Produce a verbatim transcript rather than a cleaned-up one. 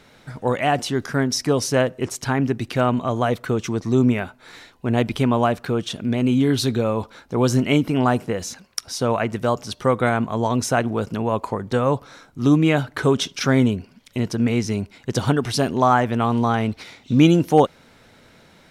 or add to your current skill set, it's time to become a life coach with Lumia. When I became a life coach many years ago, there wasn't anything like this. So I developed this program alongside with Noel Cordeau, Lumia Coach Training, and it's amazing. It's one hundred percent live and online, meaningful